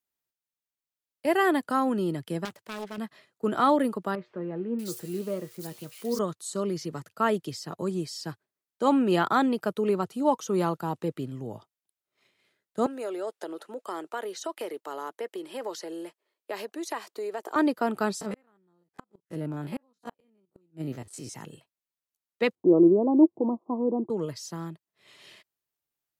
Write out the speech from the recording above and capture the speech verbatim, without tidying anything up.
Eräänä kauniina kevätpäivänä, kun aurinko paistoi ja linnut liversivät ja purot solisivat kaikissa ojissa, Tommi ja Annika tulivat juoksujalkaa Pepin luo. Tommi oli ottanut mukaan pari sokeripalaa Pepin hevoselle, ja he pysähtyivät Annikan kanssa verannalle taputtelemaan hevosta ennen kuin menivät sisälle. Peppi oli vielä nukkumassa heidän tullessaan.